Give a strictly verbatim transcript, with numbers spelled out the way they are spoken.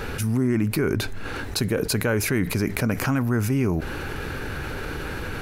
It's really good to go to go through because it kind of kind of reveal